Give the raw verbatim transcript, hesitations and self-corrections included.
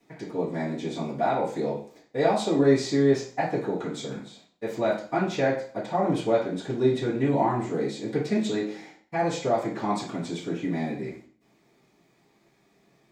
tactical advantages on the battlefield, they also raise serious ethical concerns. If left unchecked, autonomous weapons could lead to a new arms race and potentially catastrophic consequences for humanity.